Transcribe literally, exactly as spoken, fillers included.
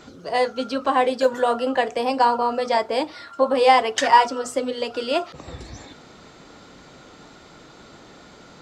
जो पहाड़ी जो व्लॉगिंग करते हैं, गांव गांव में जाते हैं, वो भैया रखे आज मुझसे मिलने के लिए।